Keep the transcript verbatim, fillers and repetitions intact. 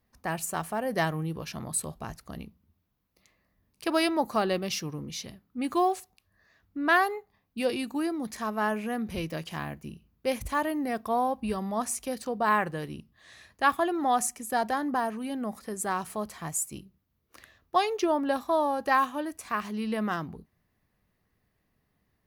در سفر درونی با شما صحبت کنیم. که با یه مکالمه شروع میشه. میگفت من یائیگوی متورم پیدا کردی. بهتر نقاب یا ماسک تو برداری. در حال ماسک زدن بر روی نقطه ضعفات هستی. با این جمله ها در حال تحلیل من بود.